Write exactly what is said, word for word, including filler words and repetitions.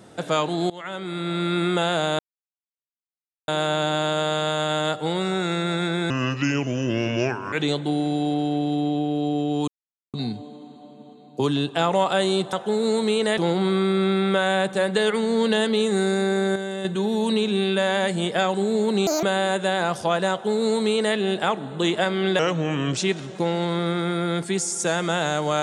كفروا عما أنذروا معرضون قل أرأيتكم ما تدعون من دون الله أروني ماذا خلقوا من الأرض أم لهم شرك في السماوات